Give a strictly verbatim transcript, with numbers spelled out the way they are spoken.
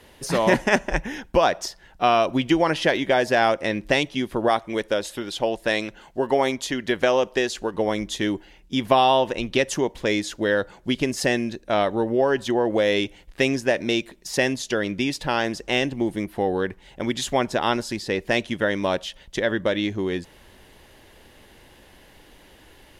So, but uh, we do want to shout you guys out and thank you for rocking with us through this whole thing. We're going to develop this. We're going to evolve and get to a place where we can send uh, rewards your way, things that make sense during these times and moving forward. And we just want to honestly say thank you very much to everybody who is